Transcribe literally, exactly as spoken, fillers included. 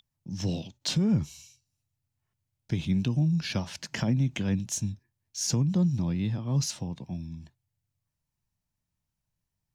Worte. Behinderung schafft keine Grenzen, sondern neue Herausforderungen.